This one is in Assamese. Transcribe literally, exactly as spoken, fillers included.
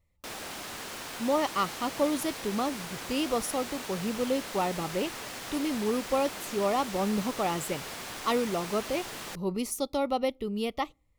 মই আশা কৰোঁ যে তোমাক গোটেই বছৰটো পঢ়িবলৈ কোৱাৰ বাবে তুমি মোৰ ওপৰত চিঞৰা বন্ধ কৰা যেন আৰু লগতে ভৱিষ্যতৰ বাবে তুমি এটা